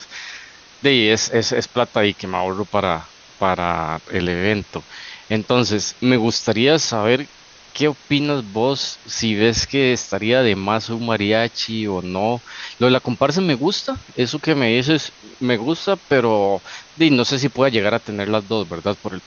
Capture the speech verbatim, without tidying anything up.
de es, es, es plata ahí que me ahorro para, para el evento. Entonces, me gustaría saber qué opinas vos, si ves que estaría de más un mariachi o no. Lo de la comparsa me gusta, eso que me dices me gusta, pero di, no sé si pueda llegar a tener las dos, ¿verdad? Por el